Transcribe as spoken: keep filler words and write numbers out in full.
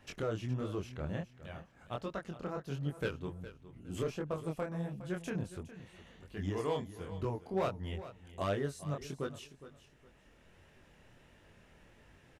Szkoła zimno Zośka, nie? A to takie trochę też nie fair. Zosie bardzo fajne dziewczyny są. Takie gorące. Dokładnie. A jest na przykład